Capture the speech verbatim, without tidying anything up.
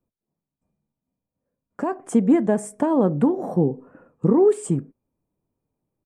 Как тебе достало духу, Руси,